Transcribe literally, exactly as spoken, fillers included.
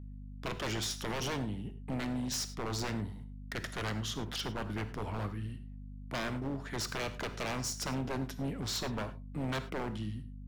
Protože stvoření není splození, ke kterému jsou třeba dvě pohlaví. Pán Bůh je zkrátka transcendentní osoba, neplodí,